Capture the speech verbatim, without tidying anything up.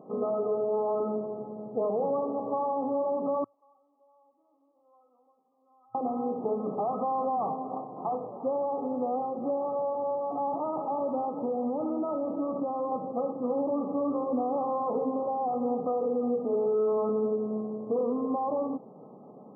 وهو القاهر عليكم حفظا حتى إذا جاء أحدكم الموت توفته رسلنا وهم لا يفرطون ثم